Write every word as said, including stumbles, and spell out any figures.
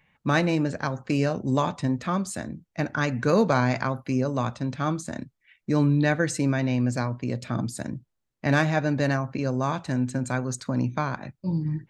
My name is Althea Lawton Thompson, and I go by Althea Lawton Thompson. You'll never see my name as Althea Thompson. And I haven't been Althea Lawton since I was twenty-five. Mm-hmm.